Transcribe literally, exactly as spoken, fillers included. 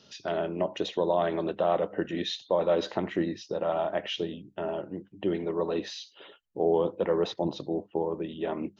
uh, not just relying on the data produced by those countries that are actually uh, doing the release or that are responsible for the um,